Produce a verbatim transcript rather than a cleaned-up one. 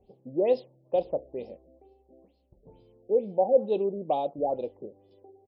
Yes कर सकते हैं। एक बहुत जरूरी बात याद रखें,